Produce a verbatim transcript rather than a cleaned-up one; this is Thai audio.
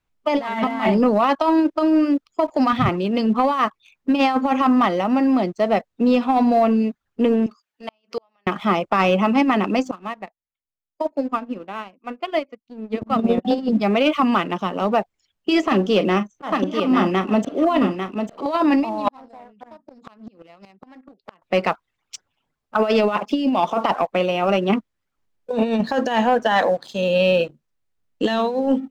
เวลาได้ได้ทำหมันหนูว่าต้องต้องควบคุมอาหารนิดนึงเพราะว่าแมวพอทำหมันแล้วมันเหมือนจะแบบมีฮอร์โมนหนึ่งในตัวมันอะหายไปทำให้มันอะไม่สามารถแบบควบคุมความหิวได้มันก็เลยจะกินเยอะกว่าแมวที่ยังไม่ได้ทำหมันนะคะแล้วแบบที่สังเกตนะสัตว์ที่ทำหมันอะมันจะอ้วนอะมันจะเพราะว่ามันไม่มีฮอร์โมนควบคุมความหิวแล้วไงเพราะมันถูกตัดไปกับอวัยวะที่หมอเขาตัดออกไปแล้วอะไรเงี้ยอืมเข้าใจเข้าใจโอเคแล้ว